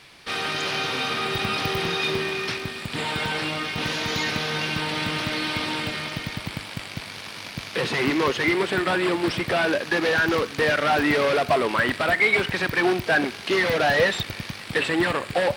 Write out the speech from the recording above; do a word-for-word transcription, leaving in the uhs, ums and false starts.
Seguimos, seguimos en Radio Musical de Verano de Radio La Paloma. Y para aquellos que se preguntan qué hora es, el señor O